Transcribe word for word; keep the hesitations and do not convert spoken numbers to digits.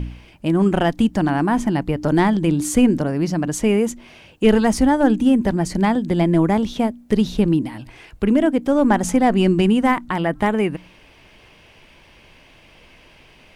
en un ratito nada más en la peatonal del centro de Villa Mercedes y relacionado al Día Internacional de la Neuralgia Trigeminal. Primero que todo, Marcela, bienvenida a la tarde.